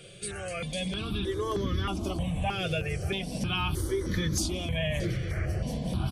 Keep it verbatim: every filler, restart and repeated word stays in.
E benvenuti di nuovo in un'altra puntata di Free Traffic insieme